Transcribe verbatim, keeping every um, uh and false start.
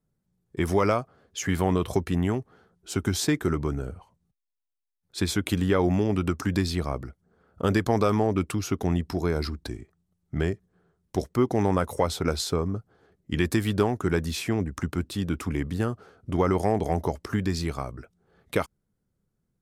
Et voilà, suivant notre opinion, ce que c'est que le bonheur. C'est ce qu'il y a au monde de plus désirable, indépendamment de tout ce qu'on y pourrait ajouter. Mais, pour peu qu'on en accroisse la somme, il est évident que l'addition du plus petit de tous les biens doit le rendre encore plus désirable, car